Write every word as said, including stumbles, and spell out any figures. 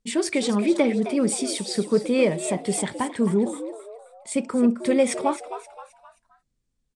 Une chose que j'ai envie d'ajouter aussi sur ce côté, euh, ça te sert pas toujours, c'est qu'on te laisse croire